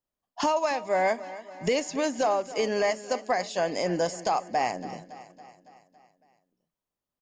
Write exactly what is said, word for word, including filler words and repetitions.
However, this results in less suppression in the stopband.